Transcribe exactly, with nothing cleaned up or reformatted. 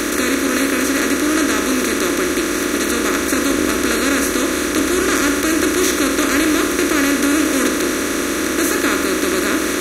कणिक होण्याचं करण्यासाठी आधी पूर्ण दाबून घेतो आपण ती, म्हणजे जो बागचा तो प्लगर असतो तो पूर्ण आतपर्यंत पुश करतो आणि मग ते पाण्यात धरून ओढतो. तसं का करतो बघा,